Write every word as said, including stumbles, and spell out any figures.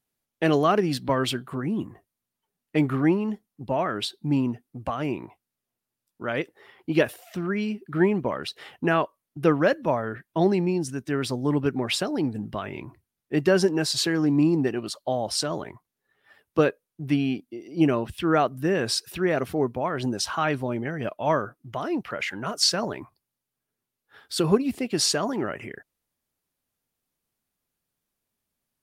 And a lot of these bars are green. And green bars mean buying, right? You got three green bars. Now, the red bar only means that there was a little bit more selling than buying. It doesn't necessarily mean that it was all selling. But the, you know, throughout this, three out of four bars in this high volume area are buying pressure, not selling. So who do you think is selling right here?